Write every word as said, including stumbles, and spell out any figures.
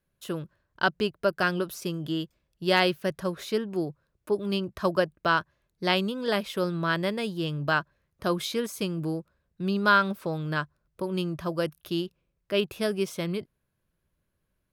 ꯑꯃꯁꯨꯡ ꯑꯄꯤꯛꯄ ꯀꯥꯡꯂꯨꯞꯁꯤꯡꯒꯤ ꯌꯥꯏꯐ ꯊꯧꯁꯤꯜꯕꯨ ꯄꯨꯛꯅꯤꯡ ꯊꯧꯒꯠꯄ ꯂꯥꯏꯅꯤꯡ ꯂꯥꯏꯁꯣꯜ ꯃꯥꯟꯅꯅ ꯌꯦꯡꯕ ꯊꯧꯁꯤꯜꯁꯤꯡꯕꯨ ꯃꯤꯃꯥꯡ ꯐꯣꯡꯅ ꯄꯨꯛꯅꯤꯡ ꯊꯧꯒꯠꯈꯤ, ꯀꯩꯊꯦꯜꯒꯤ ꯁꯦꯟꯃꯤꯠ